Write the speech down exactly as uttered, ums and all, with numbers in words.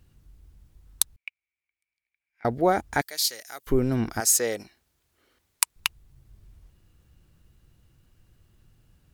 Aboa akahyɛ apron no mu asɛe no.